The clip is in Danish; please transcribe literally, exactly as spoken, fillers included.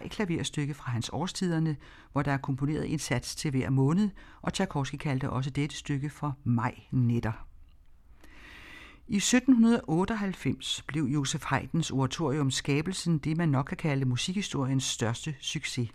Et klaverstykke fra hans Årstiderne, hvor der er komponeret en sats til hver måned, og Tchaikovsky kaldte også dette stykke for Maj-nætter. I sytten otteoghalvfems blev Joseph Haydns oratorium Skabelsen det, man nok kan kalde musikhistoriens største succes.